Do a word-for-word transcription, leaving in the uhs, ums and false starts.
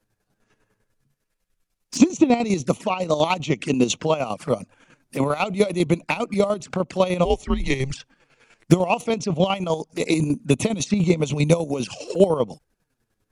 Cincinnati has defied logic in this playoff run. They were out. They've been out yards per play in all three games. Their offensive line in the Tennessee game, as we know, was horrible.